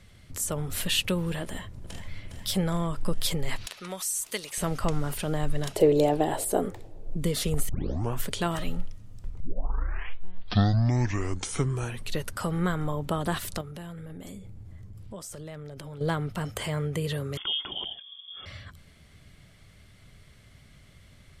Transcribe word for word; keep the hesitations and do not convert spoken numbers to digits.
Som förstorade. Knak och knäpp måste liksom komma från övernaturliga väsen. Det finns en förklaring. Den är rädd för mörkret kom mamma och bad aftonbön med mig. Och så lämnade hon lampan tänd i rummet.